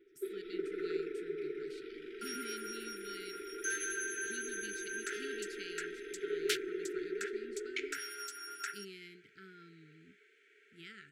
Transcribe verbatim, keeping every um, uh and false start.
slip into a true depression. And then he would, he would be, he, he would be changed by, probably forever changed by it. And, um, yeah.